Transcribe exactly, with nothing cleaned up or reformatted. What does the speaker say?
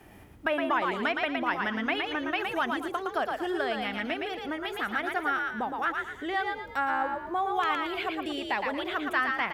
เป็นบ่อยหรือไม่เป็นบ่อยมันไม่มันไม่ควรที่จะต้องเกิดขึ้นเลยไงมันไม่มันไม่สามารถที่จะมาบอกว่าเรื่องเมื่อวานนี้ทำดีแต่วันนี้ทำจานแตก